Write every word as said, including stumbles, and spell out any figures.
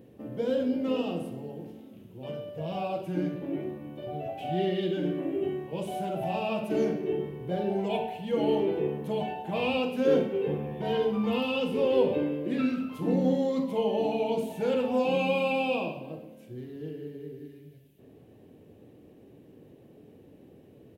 Ben naso, guardate, bel piede, osservate, bell'occhio, toccate, bel naso, il tutto osservate.